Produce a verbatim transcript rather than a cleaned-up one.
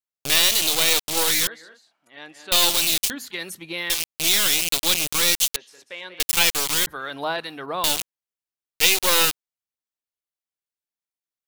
men in the way of warriors. And so when the Etruscans began nearing the wooden bridge that spanned the Tiber River and led into Rome, they were